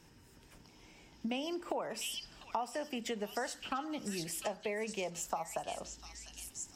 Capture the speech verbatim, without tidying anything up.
Main Course also featured the first prominent use of Barry Gibb's falsetto.